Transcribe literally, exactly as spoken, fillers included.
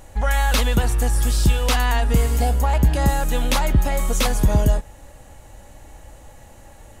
Brown, let me bust that switch you out, baby. That white girl, them white papers, let's roll up.